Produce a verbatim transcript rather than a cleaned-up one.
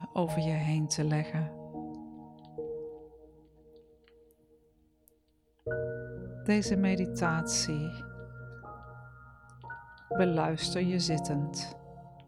over je heen te leggen. Deze meditatie beluister je zittend.